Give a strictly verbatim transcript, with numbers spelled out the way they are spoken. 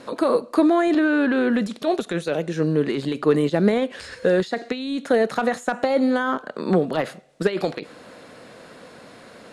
Co comment est le le le dicton? Parce que c'est vrai que je ne les je les connais jamais. Heu, chaque pays tra traverse sa peine là? Bon bref, vous avez compris.